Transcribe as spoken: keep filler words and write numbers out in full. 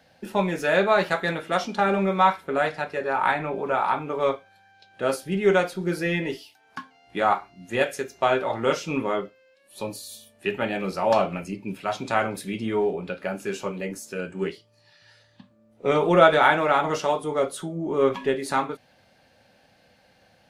Von mir selber, ich habe ja eine Flaschenteilung gemacht, vielleicht hat ja der eine oder andere das Video dazu gesehen. Ich ja, werde es jetzt bald auch löschen, weil sonst wird man ja nur sauer. Man sieht ein Flaschenteilungsvideo und das Ganze ist schon längst äh, durch. Äh, oder der eine oder andere schaut sogar zu, äh, der die Samples